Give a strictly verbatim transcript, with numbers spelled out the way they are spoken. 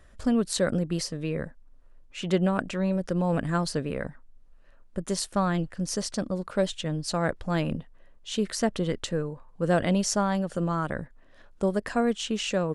discipline would certainly be severe. She did not dream at the moment how severe. But this fine, consistent little Christian saw it plain. She accepted it, too, without any sighing of the martyr, though the courage she showed